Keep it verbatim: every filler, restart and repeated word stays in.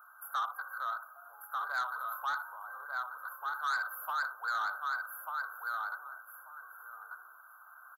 Stop the truck. Stop out with a flashlight. Put out with a flashlight. Find where I find. Find where I.